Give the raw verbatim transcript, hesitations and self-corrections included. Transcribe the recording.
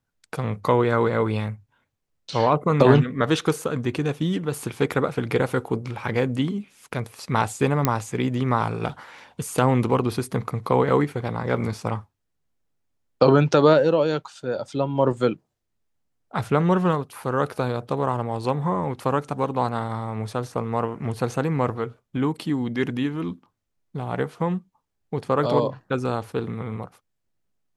كان قوي أوي أوي يعني. هو أصلا طب يعني انت. مفيش قصة قد كده فيه، بس الفكرة بقى في الجرافيك والحاجات دي كانت في- مع السينما مع ثري دي مع ال- الساوند برضو سيستم كان قوي أوي، فكان عجبني الصراحة. طب انت بقى ايه رأيك في افلام مارفل؟ افلام مارفل انا اتفرجت يعتبر على معظمها، واتفرجت برضو على مسلسل مارفل، مسلسلين مارفل، لوكي ودير ديفل لو عارفهم. واتفرجت برضو اه. على كذا فيلم من مارفل.